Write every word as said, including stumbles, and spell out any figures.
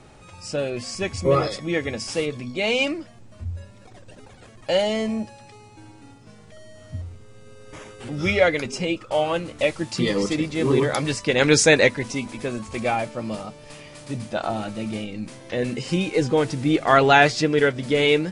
So six minutes, right. We are gonna save the game, and we are gonna take on Ecruteak, yeah, City Gym Leader. I'm just kidding. I'm just saying Ecruteak because it's the guy from uh, the uh, the game, and he is going to be our last gym leader of the game.